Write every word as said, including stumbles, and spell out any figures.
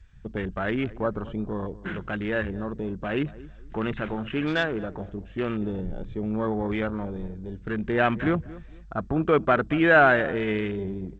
del país, cuatro o cinco localidades del norte del país, con esa consigna de la construcción de hacia un nuevo gobierno de, del Frente Amplio. A punto de partida, eh,